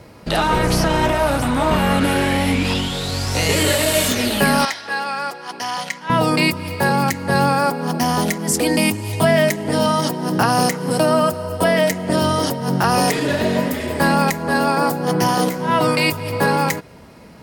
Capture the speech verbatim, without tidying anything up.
Dark side of the morning, it laid me out. Skinny with no, I will with no, I